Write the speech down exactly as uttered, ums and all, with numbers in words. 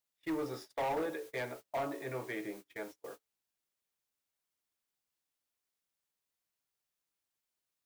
He was a stolid and uninnovating chancellor.